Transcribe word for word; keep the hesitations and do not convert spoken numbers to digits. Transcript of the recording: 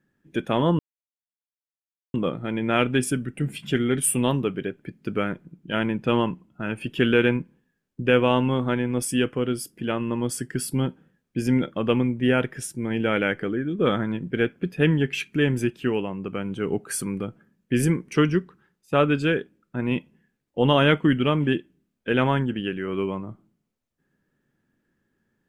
Pitt'ti, tamam da hani neredeyse bütün fikirleri sunan da Brad Pitt'ti ben. Yani tamam, hani fikirlerin devamı, hani nasıl yaparız planlaması kısmı bizim adamın diğer kısmıyla alakalıydı da hani Brad Pitt hem yakışıklı hem zeki olandı bence o kısımda. Bizim çocuk sadece hani ona ayak uyduran bir eleman gibi geliyordu bana.